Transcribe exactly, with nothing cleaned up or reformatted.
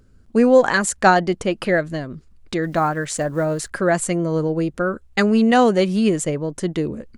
"We will ask God to take care of them, dear daughter," said Rose, caressing the little weeper, "and we know that He is able to do it."